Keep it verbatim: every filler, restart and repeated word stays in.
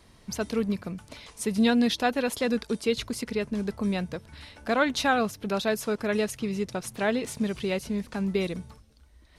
сотрудникам. Соединенные Штаты расследуют утечку секретных документов. Король Чарльз продолжает свой королевский визит в Австралии с мероприятиями в Канберре.